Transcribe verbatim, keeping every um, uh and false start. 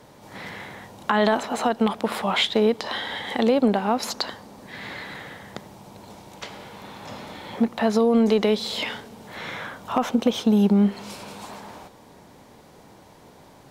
all das, was heute noch bevorsteht, erleben darfst. Mit Personen, die dich hoffentlich lieben.